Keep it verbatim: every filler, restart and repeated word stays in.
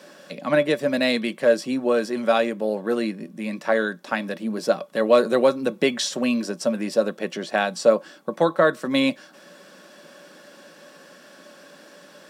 I'm going to give him an A because he was invaluable really the, the entire time that he was up. There was, there wasn't the big swings that some of these other pitchers had. So report card for me.